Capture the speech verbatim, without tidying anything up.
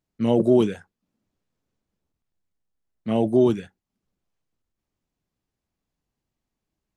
موجودة موجودة